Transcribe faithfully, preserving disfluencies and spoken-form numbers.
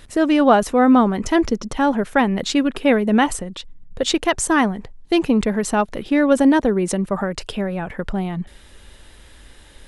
Sylvia was for a moment tempted to tell her friend that she would carry the message, but she kept silent, thinking to herself that here was another reason for her to carry out her plan.